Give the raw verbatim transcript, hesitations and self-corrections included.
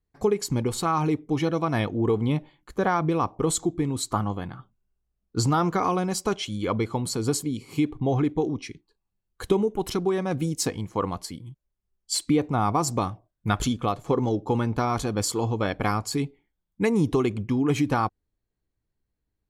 kolik jsme dosáhli požadované úrovně, která byla pro skupinu stanovena. Známka ale nestačí, abychom se ze svých chyb mohli poučit. K tomu potřebujeme více informací. Zpětná vazba, například formou komentáře ve slohové práci, není tolik důležitá.